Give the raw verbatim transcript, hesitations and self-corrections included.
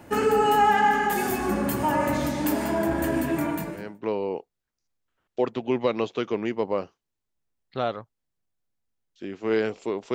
Por ejemplo, por tu culpa no estoy con mi papá. Claro. Sí, fue, fue, fue